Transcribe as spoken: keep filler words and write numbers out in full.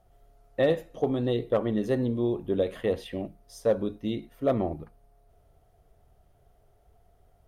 Ève promenait parmi les animaux de la création sa beauté flamande.